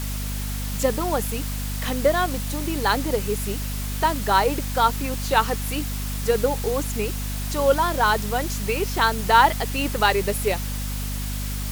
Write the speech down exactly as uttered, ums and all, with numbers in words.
ਜਦੋਂ ਅਸੀਂ ਖੰਡਰਾਂ ਵਿੱਚੋਂ ਦੀ ਲੰਘ ਰਹੇ ਸੀ ਤਾਂ ਗਾਈਡ ਕਾਫ਼ੀ ਉਤਸ਼ਾਹਿਤ ਸੀ ਜਦੋਂ ਉਸ ਨੇ ਚੋਲਾ ਰਾਜਵੰਸ਼ ਦੇ ਸ਼ਾਨਦਾਰ ਅਤੀਤ ਬਾਰੇ ਦੱਸਿਆ।